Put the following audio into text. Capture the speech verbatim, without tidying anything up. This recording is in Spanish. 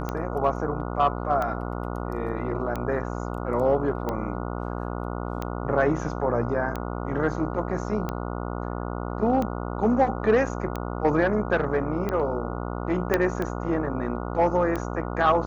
¿sí? O va a ser un papa eh, irlandés, pero obvio con raíces por allá. Y resultó que sí. ¿Tú cómo crees que podrían intervenir o qué intereses tienen en todo este caos